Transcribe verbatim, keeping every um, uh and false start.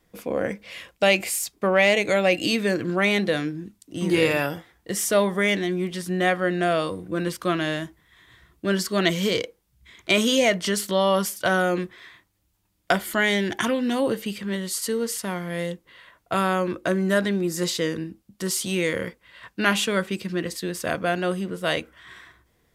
for like sporadic or like even random. Even. Yeah, it's so random. You just never know when it's gonna when it's gonna hit. And he had just lost um, a friend. I don't know if he committed suicide. Um, another musician this year. I'm not sure if he committed suicide, but I know he was like